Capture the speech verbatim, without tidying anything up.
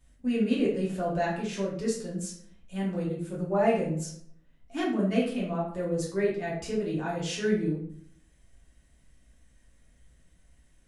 We immediately fell back a short distance and waited for the wagons. And when they came up, there was great activity, I assure you.